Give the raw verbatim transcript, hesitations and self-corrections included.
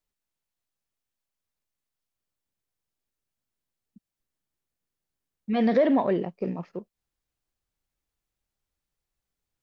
من غير ما اقول لك المفروض.